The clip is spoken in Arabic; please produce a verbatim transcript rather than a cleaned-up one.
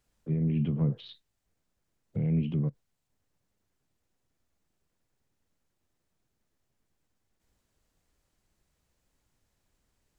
هي مش ديفايس. هي مش ديفايس.